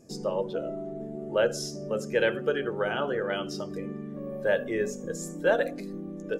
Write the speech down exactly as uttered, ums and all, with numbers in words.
nostalgia. Let's let's get everybody to rally around something that is aesthetic, that